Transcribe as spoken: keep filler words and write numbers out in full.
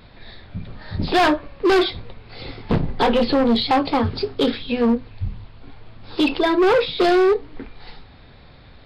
So, motion. I just want to shout out if you see slow motion.